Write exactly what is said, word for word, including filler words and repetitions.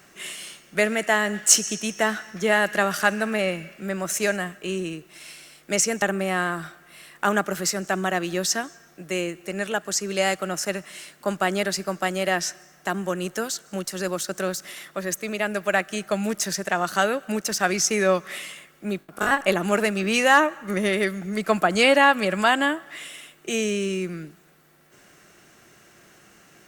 Verme tan chiquitita ya trabajando me, me emociona y me siento a, a una profesión tan maravillosa, de tener la posibilidad de conocer compañeros y compañeras tan bonitos. Muchos de vosotros os estoy mirando por aquí, con muchos he trabajado, muchos habéis sido mi papá, el amor de mi vida, mi, mi compañera, mi hermana y...